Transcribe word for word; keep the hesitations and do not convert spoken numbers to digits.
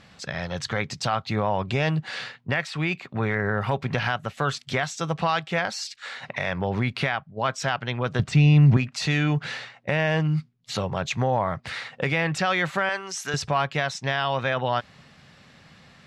And it's great to talk to you all again. Next week, we're hoping to have the first guest of the podcast, and we'll recap what's happening with the team week two and so much more. Again, tell your friends. This podcast now available on